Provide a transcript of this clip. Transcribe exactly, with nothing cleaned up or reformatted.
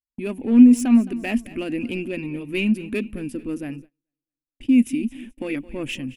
You have only some of the best blood in England in your veins and good principles and piety for your portion.